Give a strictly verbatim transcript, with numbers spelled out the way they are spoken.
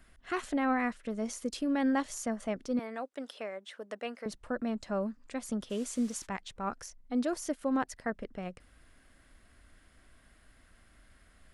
Half an hour after this, the two men left Southampton in an open carriage with the banker's portmanteau, dressing case and dispatch box, and Joseph Wilmot's carpet bag.